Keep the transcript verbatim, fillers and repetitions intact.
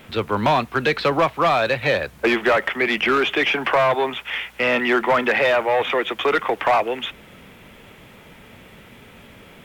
of Vermont predicts a rough ride ahead. You've got committee jurisdiction problems, and you're going to have all sorts of political problems.